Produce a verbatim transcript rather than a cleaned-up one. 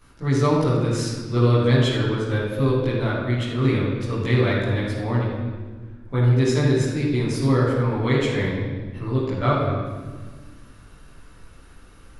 The result of this little adventure was that Philip did not reach Ilium till daylight the next morning, when he descended sleepy and sore from a way train and looked about him.